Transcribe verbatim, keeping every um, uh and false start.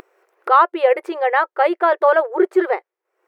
Copy அடிச்சிங்கன்னா கை கால் தோலை உரிச்சிருவேன்.